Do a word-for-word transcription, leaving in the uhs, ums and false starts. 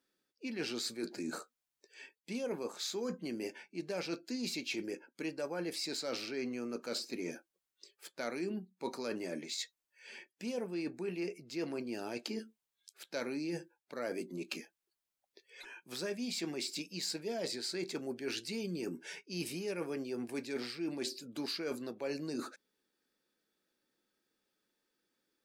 или же святых. Первых сотнями и даже тысячами предавали всесожжению на костре, вторым поклонялись. Первые были демониаки, вторые – праведники. В зависимости и связи с этим убеждением и верованием в одержимость душевно больных